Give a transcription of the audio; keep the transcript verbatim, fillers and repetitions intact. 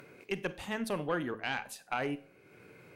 It depends on where you're at. I